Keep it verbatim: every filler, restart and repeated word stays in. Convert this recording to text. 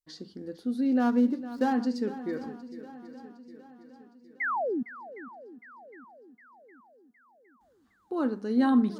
şekilde tuzu ilave edip güzelce çırpıyorum. Bu arada yağ miktarı